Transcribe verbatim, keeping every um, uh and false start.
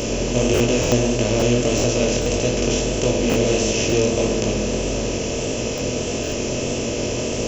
On the other hand, the higher process are expected to stop nearby shear output.